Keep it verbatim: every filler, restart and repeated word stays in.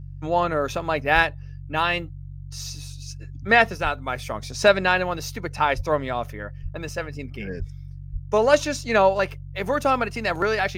one or something like that. Nine. S- math is not my strong. So seven, nine, and one. The stupid ties throw me off here. And the seventeenth game. But let's just, you know, like if we're talking about a team that really actually